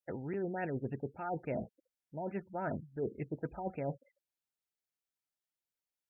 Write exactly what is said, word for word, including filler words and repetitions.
It really matters if it's a podcast, not just Vine, but if it's a podcast,